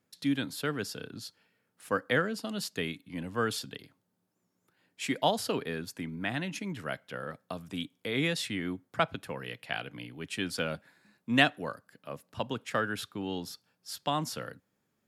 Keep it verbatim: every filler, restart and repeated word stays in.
student services for Arizona State University. She also is the managing director of the A S U Preparatory Academy, which is a network of public charter schools sponsored